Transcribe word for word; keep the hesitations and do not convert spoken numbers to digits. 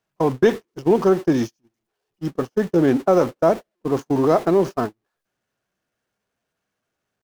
El bec és molt característic i perfectament adaptat per a furgar en el fang.